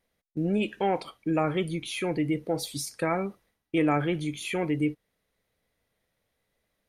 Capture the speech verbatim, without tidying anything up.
ni entre la réduction des dépenses fiscales et la réduction des dépenses.